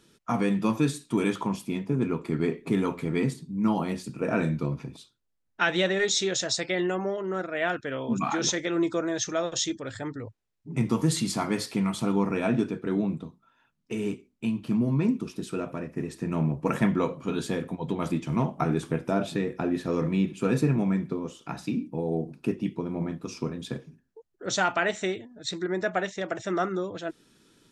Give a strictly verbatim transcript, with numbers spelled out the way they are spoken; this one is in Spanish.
A ver, entonces tú eres consciente de lo que ve, que lo que ves no es real, entonces. A día de hoy sí, o sea, sé que el gnomo no es real, pero yo Vale. sé que el unicornio de su lado sí, por ejemplo. Entonces, si sabes que no es algo real, yo te pregunto, eh, ¿en qué momentos te suele aparecer este gnomo? Por ejemplo, suele ser, como tú me has dicho, ¿no? Al despertarse, al irse a dormir, ¿suele ser en momentos así? ¿O qué tipo de momentos suelen ser? O sea, aparece, simplemente aparece, aparece andando, o sea.